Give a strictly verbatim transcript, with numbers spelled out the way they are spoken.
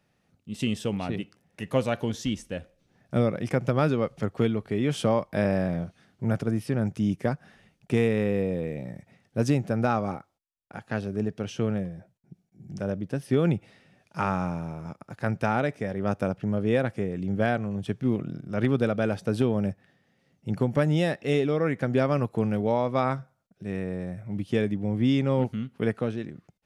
Sì, insomma, sì. Di che cosa consiste? Allora, il cantamaggio, per quello che io so, è una tradizione antica che la gente andava a casa delle persone dalle abitazioni a, a cantare che è arrivata la primavera, che l'inverno non c'è più, l'arrivo della bella stagione in compagnia, e loro ricambiavano con uova, le, un bicchiere di buon vino, mm-hmm. quelle cose lì.